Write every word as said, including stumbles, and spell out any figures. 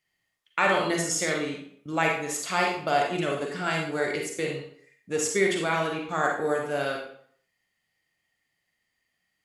I don't necessarily like this type, but you know, the kind where it's been the spirituality part or the